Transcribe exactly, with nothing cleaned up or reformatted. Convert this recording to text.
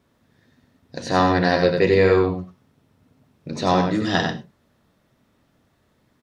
That's how I'm gonna have a video. That's how I do have.